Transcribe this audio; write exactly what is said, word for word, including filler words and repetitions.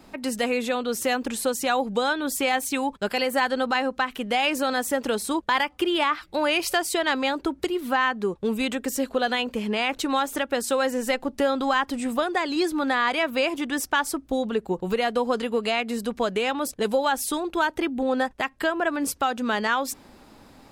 Da região do Centro Social Urbano, C S U, localizado no bairro Parque dez, Zona Centro-Sul, para criar um estacionamento privado. Um vídeo que circula na internet mostra pessoas executando o ato de vandalismo na área verde do espaço público. O vereador Rodrigo Guedes, do Podemos, levou o assunto à tribuna da Câmara Municipal de Manaus.